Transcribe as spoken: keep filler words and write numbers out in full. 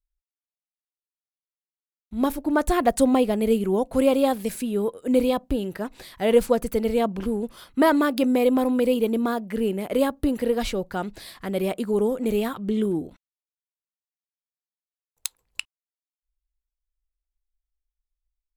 Mabuku matandatũ maiganĩrĩirwo kũrĩa rĩa thĩ biũ nĩ rĩa pink, rĩrĩa rĩbuatĩte nĩ rĩa blue, maya mangĩ merĩ marũmĩrĩire nĩ ma green, rĩa pink rĩgacoka na rĩa igũrũ nĩ rĩa blue.